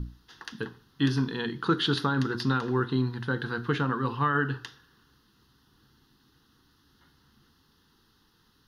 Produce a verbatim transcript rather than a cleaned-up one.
it isn't, it clicks just fine, but it's not working. In fact, if I push on it real hard,